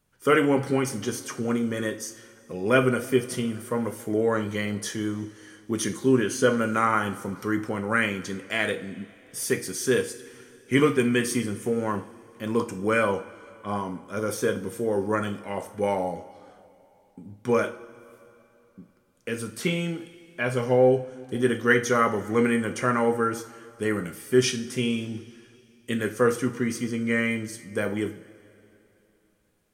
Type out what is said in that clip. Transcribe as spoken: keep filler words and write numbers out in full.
thirty-one points in just twenty minutes, eleven of fifteen from the floor in game two, which included seven of nine from three-point range and added six assists. He looked in midseason form and looked well, um, as I said before, running off ball. But as a team as a whole, they did a great job of limiting the turnovers. They were an efficient team in the first two preseason games that we have